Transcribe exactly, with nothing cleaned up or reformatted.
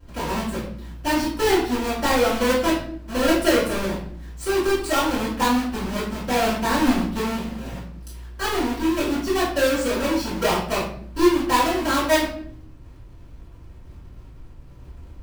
甲咱做，但是过去的内容无法无咧做做啦，所以佫转为当地的伫台湾打五金的。啊，五金的伊即个多数拢是外国，伊毋但拢讲讲